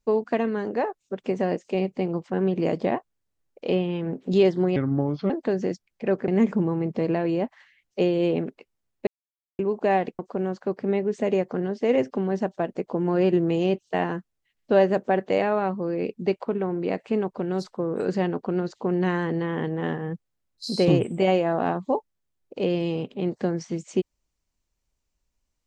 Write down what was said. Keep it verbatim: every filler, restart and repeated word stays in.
fue Bucaramanga, porque sabes que tengo familia allá, em, y es muy hermoso, Hermoso. entonces creo que en algún momento de la vida, em, el lugar que no conozco que me gustaría conocer es como esa parte como del Meta, toda esa parte de abajo de, de Colombia que no conozco, o sea, no conozco nada, nada, nada de, Sí. de ahí abajo. Eh, entonces sí,